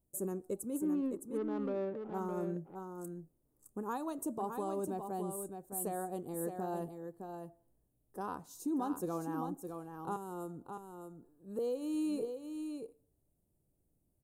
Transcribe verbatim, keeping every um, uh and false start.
And I'm, it's making mm, it's making remember, remember um, um, when I went to Buffalo, went with, to my Buffalo with my friends Sarah and Erica. Sarah and Erica gosh, two gosh, months ago two now. Two months ago now. Um, um, they they